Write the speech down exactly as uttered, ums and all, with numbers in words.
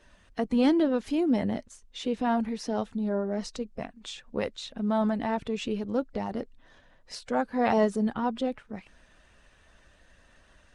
At the end of a few minutes she found herself near a rustic bench, which, a moment after she had looked at it, struck her as an object